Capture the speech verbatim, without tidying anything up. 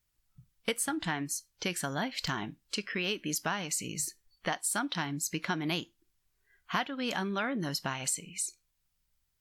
It sometimes takes a lifetime to create these biases that sometimes become innate. How do we unlearn those biases?